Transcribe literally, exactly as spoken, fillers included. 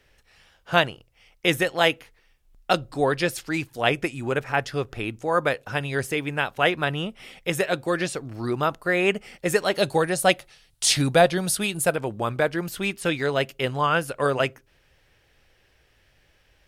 Honey, is it like a gorgeous free flight that you would have had to have paid for, but honey, you're saving that flight money? Is it a gorgeous room upgrade? Is it like a gorgeous like two bedroom suite instead of a one bedroom suite? So your like in-laws or like,